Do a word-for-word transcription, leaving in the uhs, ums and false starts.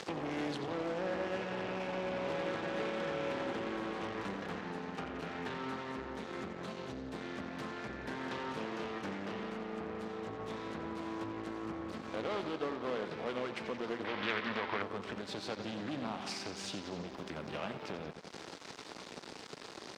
These Bruno Rich Pod avec vous, bienvenue dans Colloque Privé de ce samedi huit mars, si vous m'écoutez en direct.